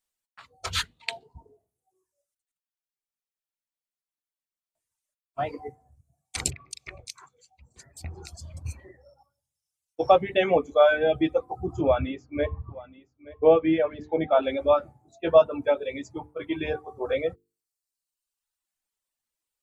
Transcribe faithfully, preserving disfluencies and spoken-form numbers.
तो काफी टाइम हो चुका है, अभी तक तो कुछ हुआ नहीं इसमें हुआ नहीं इसमें तो अभी हम इसको निकाल लेंगे बाद। उसके बाद हम क्या करेंगे, इसके ऊपर की लेयर को तोड़ेंगे।